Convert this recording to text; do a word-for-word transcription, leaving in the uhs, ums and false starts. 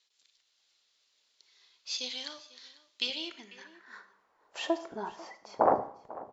сериал беременна в шестнадцать